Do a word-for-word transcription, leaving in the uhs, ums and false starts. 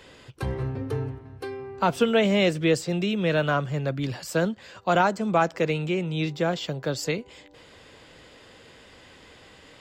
आप सुन रहे हैं एस बी एस हिंदी। मेरा नाम है नबील हसन और आज हम बात करेंगे नीरजा शंकर से।